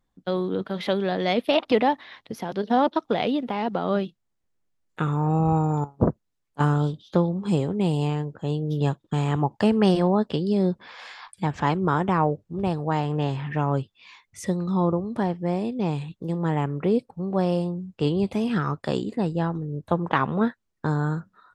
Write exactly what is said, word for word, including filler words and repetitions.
Ừ, thật sự là lễ phép chưa đó. Tôi sợ tôi thớ thất lễ với người ta á bà ơi. Ồ, ờ, tôi cũng hiểu nè, thì Nhật mà một cái mail á kiểu như là phải mở đầu cũng đàng hoàng nè, rồi xưng hô đúng vai vế nè, nhưng mà làm riết cũng quen, kiểu như thấy họ kỹ là do mình tôn trọng á. Ờ,